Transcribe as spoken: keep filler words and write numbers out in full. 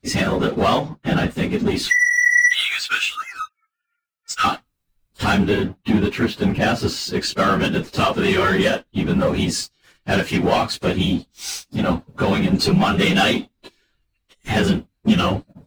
He's handled it well, and I think at least especially it's not time to do the Tristan Cassis experiment at the top of the order yet, even though he's had a few walks, but he, you know, going into Monday night hasn't, you know,